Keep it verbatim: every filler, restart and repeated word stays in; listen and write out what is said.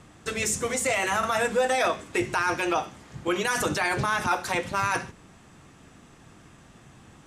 จะมีสกู๊ปพิเศษนะครับมาให้เพื่อนๆได้แบบติดตามกันแบบวันนี้น่าสนใจมากๆครับใครพลาด